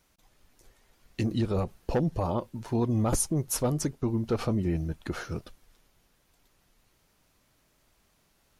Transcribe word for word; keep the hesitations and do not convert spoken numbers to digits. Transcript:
In ihrer "Pompa" wurden Masken zwanzig berühmter Familien mitgeführt.